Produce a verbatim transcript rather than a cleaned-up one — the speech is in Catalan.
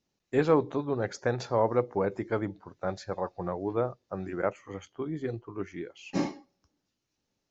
És autor d'una extensa obra poètica d'importància reconeguda en diversos estudis i antologies.